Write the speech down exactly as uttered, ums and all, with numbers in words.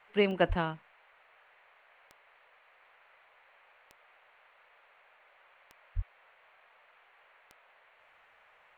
प्रेम कथा।